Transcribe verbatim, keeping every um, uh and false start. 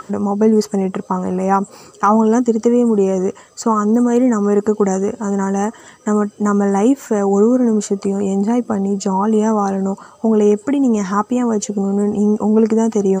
Mobile use பண்ணிகிட்டு இருப்பாங்க இல்லையா, அவங்களெலாம் திருத்தவே முடியாது. ஸோ அந்த மாதிரி நம்ம இருக்கக்கூடாது. அதனால் நம்ம நம்ம லைஃப்பை ஒரு ஒரு நிமிஷத்தையும் என்ஜாய் பண்ணி ஜாலியாக வாழணும். உங்களை எப்படி நீங்கள் ஹாப்பியாக வச்சுக்கணுன்னு நீ உங்களுக்கு தான் தெரியும்.